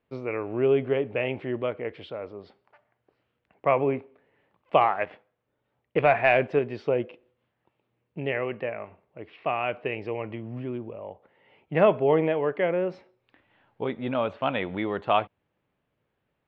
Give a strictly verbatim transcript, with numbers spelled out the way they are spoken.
that are really great bang for your buck exercises. Probably five. If I had to just like narrow it down, like five things I want to do really well. You know how boring that workout is? Well, you know, it's funny. We were talking